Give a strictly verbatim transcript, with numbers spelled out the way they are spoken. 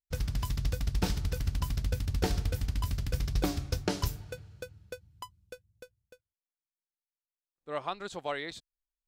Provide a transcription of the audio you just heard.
There are hundreds of variations